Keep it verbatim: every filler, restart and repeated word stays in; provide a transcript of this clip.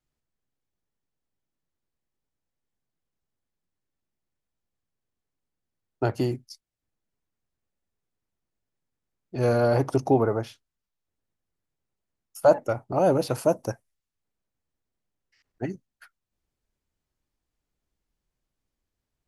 اكيد. يا هيكتور كوبر يا باشا. فتة اه يا باشا فتة. أيوة.